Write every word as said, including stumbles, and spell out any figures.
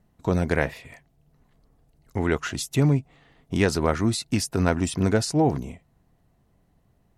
Иконография. Увлекшись темой, я завожусь и становлюсь многословнее.